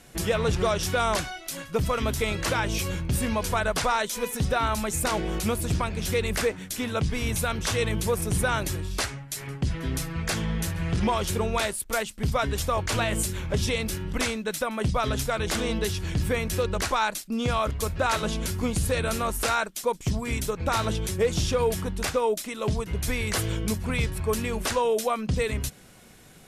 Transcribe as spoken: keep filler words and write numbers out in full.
E elas gostam da forma que encaixo, de cima para baixo. Essas damas são nossas pancas, querem ver Killa Bees a mexer em vossas ancas. Mostra um S para as privadas topless. A gente brinda, damas balas, caras lindas. Vem toda parte, New York ou Dallas, conhecer a nossa arte, copos, weed ou talas. É show que te dou, Killa with the beats. No Cribs com new flow a meterem